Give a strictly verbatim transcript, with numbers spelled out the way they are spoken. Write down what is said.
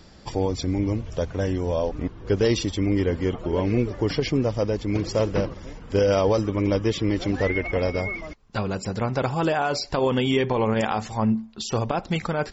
خو چې موږ هم تکړه یو او کدای شي چې موږ یې راګیر کوو او موږ کوشش هم دغه ده چې موږ سر د اول د بنگلادش میچ هم تارگت کړی ده. دولت صدران در حال از توانایی بالانهای افغان صحبت می کند